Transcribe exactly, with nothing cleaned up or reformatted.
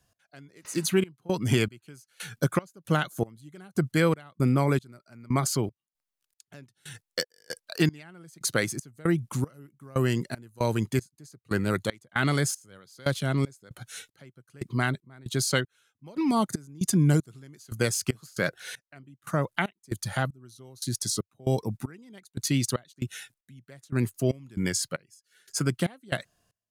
And it's it's really important here because across the platforms, you're going to have to build out the knowledge and the, and the muscle. And in the analytics space, it's a very grow, growing and evolving dis- discipline. There are data analysts, there are search analysts, there are pay-per-click man- managers. So modern marketers need to know the limits of their skill set and be proactive to have the resources to support or bring in expertise to actually be better informed in this space. So the caveat